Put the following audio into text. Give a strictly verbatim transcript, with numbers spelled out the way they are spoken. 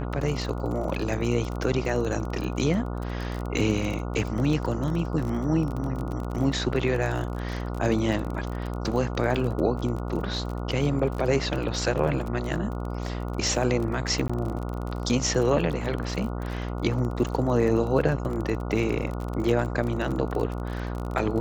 Valparaíso como la vida histórica durante el día eh, es muy económico y muy muy muy superior a, a Viña del Mar. Tú puedes pagar los walking tours que hay en Valparaíso en los cerros en las mañanas y salen máximo quince dólares, algo así, y es un tour como de dos horas donde te llevan caminando por algunos